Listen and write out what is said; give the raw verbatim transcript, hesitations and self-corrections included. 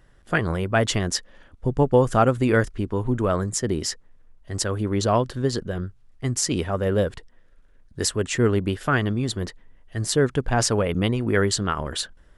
Finally, by chance, Popopo thought of the earth people who dwell in cities, and so he resolved to visit them and see how they lived. This would surely be fine amusement, and serve to pass away many wearisome hours.